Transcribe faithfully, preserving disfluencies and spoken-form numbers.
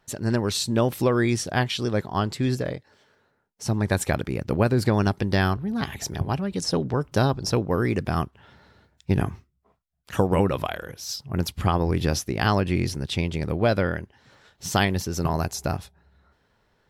And then there were snow flurries actually like on Tuesday. So I'm like, that's got to be it. The weather's going up and down. Relax, man. Why do I get so worked up and so worried about, you know, coronavirus when it's probably just the allergies and the changing of the weather and sinuses and all that stuff?